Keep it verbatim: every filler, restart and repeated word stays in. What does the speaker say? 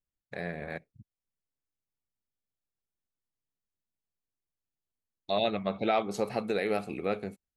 اه. آه، لما تلعب قصاد حد لعيبه خلي بالك